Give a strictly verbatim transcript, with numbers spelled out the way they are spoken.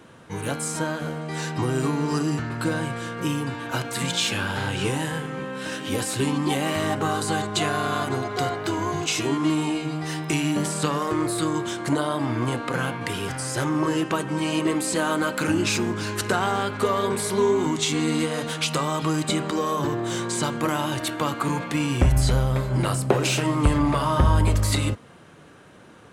Мы улыбкой им отвечаем. Если небо затянуто тучами и солнцу к нам не пробиться, мы поднимемся на крышу в таком случае, чтобы тепло собрать по крупицам. Нас больше не манит к себе